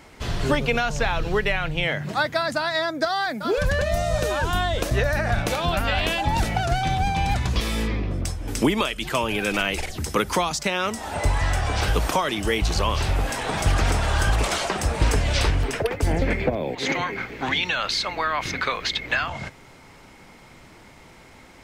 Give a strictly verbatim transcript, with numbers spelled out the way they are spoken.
freaking us out, and we're down here. All right, guys, I am done. Nice. Yeah. Go, Dan. We might be calling it a night, but across town, the party rages on. Storm, Rena, somewhere off the coast. Now?